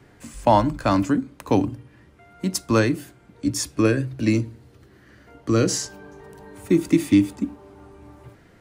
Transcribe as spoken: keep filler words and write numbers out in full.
phone country code. It's play, it's play, play, plus fifty fifty,